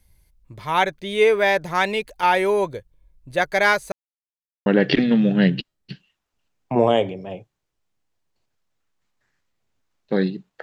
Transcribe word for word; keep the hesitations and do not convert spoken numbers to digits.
भारतीय वैधानिक आयोग, जकरा ولكنه مهاجم. مهاجم أيوة. طيب